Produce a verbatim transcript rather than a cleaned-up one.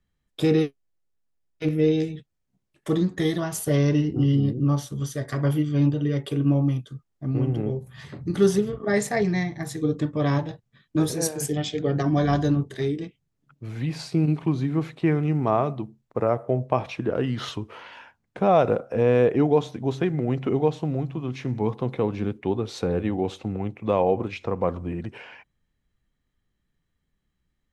querer ver por inteiro a série e, Uhum, nossa, você acaba vivendo ali aquele momento. É muito uhum. bom. Inclusive, vai sair, né, a segunda temporada. Não sei se É, você já chegou a dar uma olhada no trailer. vi sim, inclusive eu fiquei animado pra compartilhar isso. Cara, é, eu gosto, gostei muito. Eu gosto muito do Tim Burton, que é o diretor da série. Eu gosto muito da obra de trabalho dele.